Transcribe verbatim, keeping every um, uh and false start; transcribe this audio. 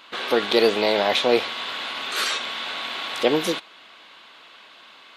forget his name actually. Damn it.